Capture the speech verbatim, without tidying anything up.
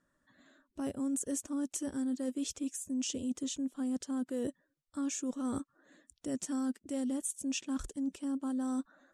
Bei uns ist heute einer der wichtigsten schiitischen Feiertage Aschura, der Tag der letzten Schlacht in Kerbala,